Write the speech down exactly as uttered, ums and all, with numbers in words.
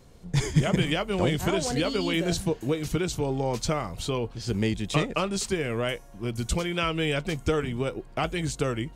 Y'all been y'all been waiting for this. Y'all been waiting this for waiting for this for a long time. So this is a major chance. Uh, understand, right? With the twenty-nine million, I think thirty. What I think it's thirty.